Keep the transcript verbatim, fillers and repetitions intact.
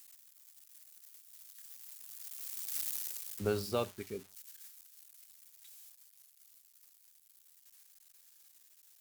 بالظبط كده.